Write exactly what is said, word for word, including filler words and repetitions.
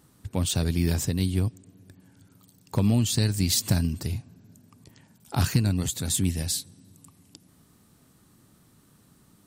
responsabilidad en ello, como un ser distante, ajeno a nuestras vidas.